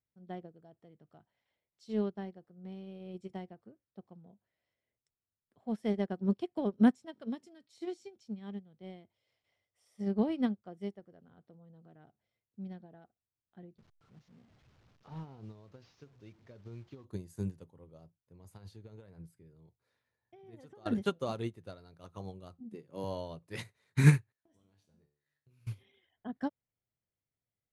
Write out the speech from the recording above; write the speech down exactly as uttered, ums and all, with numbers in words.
大学があったりとか、中央大学、明治大学とかも、法政大学も結構街中、街の中心地にあるので、すごいなんか贅沢だなと思いながら、見ながら歩いてますね。ああ、あの、私ちょっと一回文京区に住んでた頃があって、まあさんしゅうかんぐらいなんですけれども、で、えちょっー、そうとなん歩、でちょすっとね。歩いてたらなんか赤門があっうん。て、おーって思いましたね。赤